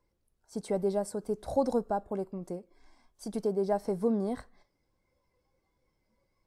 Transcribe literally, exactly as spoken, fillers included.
si tu as déjà sauté trop de repas pour les compter, si tu t'es déjà fait vomir,